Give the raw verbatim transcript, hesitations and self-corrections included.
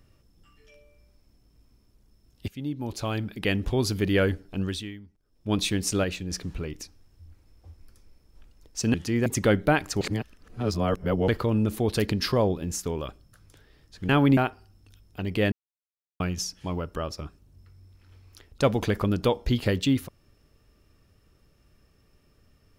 If you need more time, again, pause the video and resume once your installation is complete. So now to do that, to go back to looking at, we'll click on the Forte Control installer. So now we need that, and again, my web browser. Double click on the .pkg file.